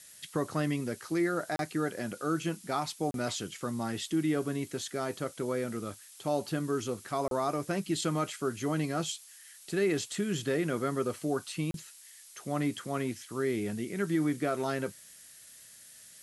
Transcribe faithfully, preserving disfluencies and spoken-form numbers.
proclaiming the clear, accurate, and urgent gospel message from my studio beneath the sky, tucked away under the tall timbers of Colorado. Thank you so much for joining us. Today is Tuesday, November the fourteenth, twenty twenty-three, and the interview we've got lined up